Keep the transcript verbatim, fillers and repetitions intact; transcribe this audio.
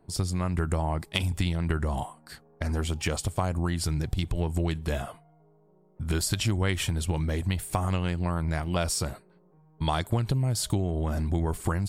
as an underdog ain't the underdog, and there's a justified reason that people avoid them. This situation is what made me finally learn that lesson. Mike went to my school and we were friends